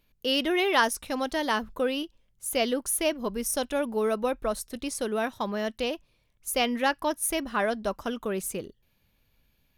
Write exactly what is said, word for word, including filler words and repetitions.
এইদৰে ৰাজক্ষমতা লাভ কৰি চেলুকছে ভৱিষ্যতৰ গৌৰৱৰ প্ৰস্তুতি চলোৱাৰ সময়তে চেণ্ড্ৰাকটছে ভাৰত দখল কৰিছিল।